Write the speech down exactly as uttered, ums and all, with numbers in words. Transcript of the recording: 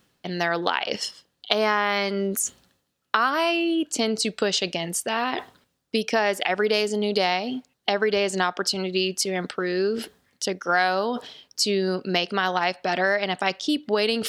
in their life. And I tend to push against that because every day is a new day. Every day is an opportunity to improve, to grow, to make my life better. And if I keep waiting